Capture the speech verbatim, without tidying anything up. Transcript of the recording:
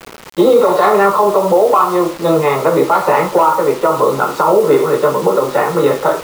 Chỉ như Cộng sản Việt Nam không công bố bao nhiêu ngân hàng đã bị phá sản qua cái việc cho mượn nợ xấu vì vấn đề cho mượn bất động sản. Bây giờ